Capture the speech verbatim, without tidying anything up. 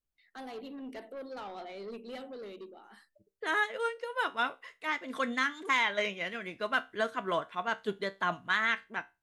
อะไรที่มันกระตุ้นเราอะไรหลีกเลี่ยงไปเลยดีกว่าใช่อ้วนก็แบบว่ากลายเป็นคนนั่งแทนเลยอย่างเงี้ยเดี๋ยวนี้ก็แบบเลิกขับรถเพราะแบบจุดเดือดต่ำมากแบบ